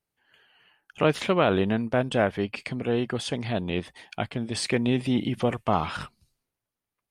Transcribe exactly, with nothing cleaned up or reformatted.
Roedd Llywelyn yn bendefig Cymreig o Senghennydd ac yn ddisgynydd i Ifor Bach.